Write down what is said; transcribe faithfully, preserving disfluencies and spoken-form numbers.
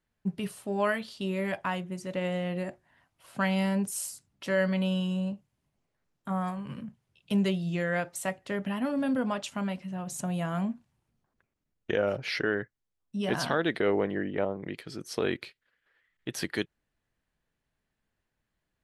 Before here, I visited France, Germany, um, in the Europe sector, but I don't remember much from it because I was so young. Yeah, sure. It's Yeah. hard to go when you're young because it's like it's a good